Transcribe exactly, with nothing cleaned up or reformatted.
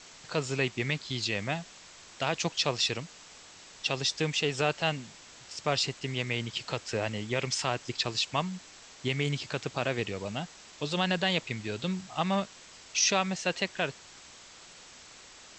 hazırlayıp yemek yiyeceğime daha çok çalışırım. Çalıştığım şey zaten sipariş ettiğim yemeğin iki katı. Hani yarım saatlik çalışmam yemeğin iki katı para veriyor bana. O zaman neden yapayım diyordum. Ama şu an mesela tekrar